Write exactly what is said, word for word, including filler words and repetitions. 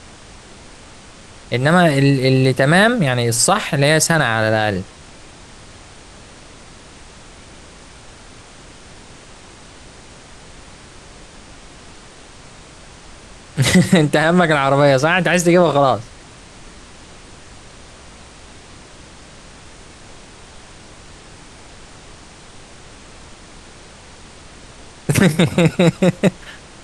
انما ال- اللي تمام يعني الصح اللي هي سنة على الاقل. انت همك العربية صح، انت عايز تجيبها خلاص.